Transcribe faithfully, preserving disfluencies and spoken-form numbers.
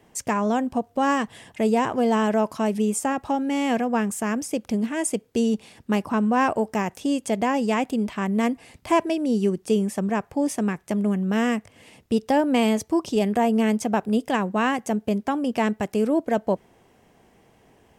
สกาลอนพบว่าระยะเวลารอคอยวีซ่าพ่อแม่ระหว่าง สามสิบถึงห้าสิบ ปีหมายความว่าโอกาสที่จะได้ย้ายถิ่นฐานนั้นแทบไม่มีอยู่จริงสำหรับผู้สมัครจำนวนมากปีเตอร์แมสผู้เขียนรายงานฉบับนี้กล่าวว่าจำเป็นต้องมีการปฏิรูประบบ